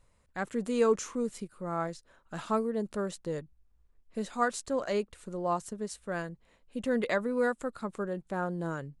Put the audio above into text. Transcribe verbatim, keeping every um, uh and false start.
After thee, O Truth, he cries, I hungered and thirsted. His heart still ached for the loss of his friend. He turned everywhere for comfort and found none.